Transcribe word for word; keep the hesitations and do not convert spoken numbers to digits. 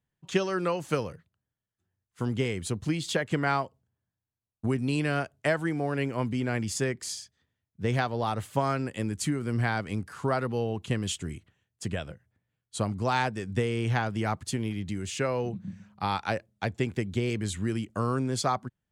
killer, no filler from Gabe. So please check him out with Nina every morning on B ninety-six. They have a lot of fun, and the two of them have incredible chemistry together. So I'm glad that they have the opportunity to do a show. Uh, I, I think that Gabe has really earned this opportunity.